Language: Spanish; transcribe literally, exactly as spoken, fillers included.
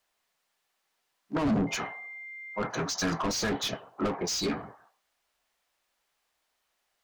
No mucho, porque usted cosecha lo que siembra.